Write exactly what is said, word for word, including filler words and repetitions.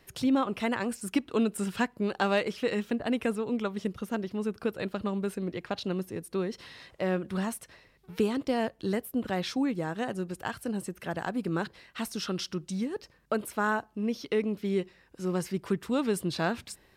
Klima und keine Angst, es gibt unnütze Fakten, aber ich finde Annika so unglaublich interessant. Ich muss jetzt kurz einfach noch ein bisschen mit ihr quatschen, dann müsst ihr jetzt durch. Ähm, du hast während der letzten drei Schuljahre, also du bist achtzehn, hast jetzt gerade Abi gemacht, hast du schon studiert und zwar nicht irgendwie sowas wie Kulturwissenschaft.